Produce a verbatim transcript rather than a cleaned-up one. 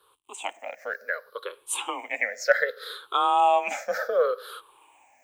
Let's talk about it for no. Okay. So anyway, sorry. Um.